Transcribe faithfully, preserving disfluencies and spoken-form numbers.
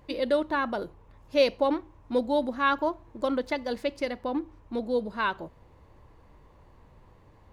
e dow tabal he pom mo goobu haako gondo caggal feccere pom mo goobu haako